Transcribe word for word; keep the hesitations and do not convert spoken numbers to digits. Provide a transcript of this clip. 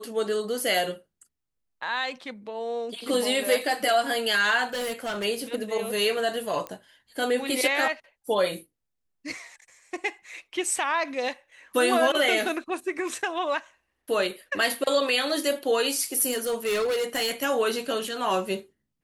outro modelo do zero. Ai, que bom, que bom, Inclusive veio com a graças a tela Deus. arranhada, eu reclamei, tive que Meu devolver e Deus. mandar de volta. Reclamei porque tinha acabado. Mulher, Foi. que saga! Foi Um um ano rolê. tentando conseguir um celular. Foi. Mas pelo menos depois que se resolveu, ele tá aí até hoje, que é o G nove.